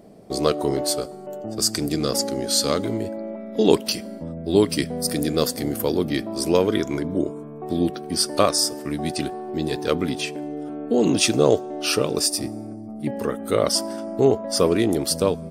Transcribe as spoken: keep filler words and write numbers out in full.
знакомиться со скандинавскими сагами. Локи. Локи в скандинавской мифологии зловредный бог, плут из асов, любитель менять обличье. Он начинал с шалости и проказ, но со временем стал